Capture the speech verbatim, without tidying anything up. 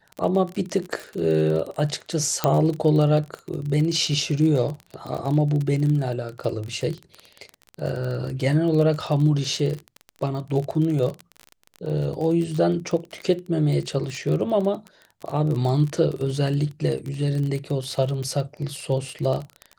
Ama bir tık, eee, açıkçası sağlık olarak beni şişiriyor. A ama bu benimle alakalı bir şey. Eee, genel olarak hamur işi bana dokunuyor. Eee, o yüzden çok tüketmemeye çalışıyorum ama abi mantı özellikle üzerindeki o sarımsaklı sosla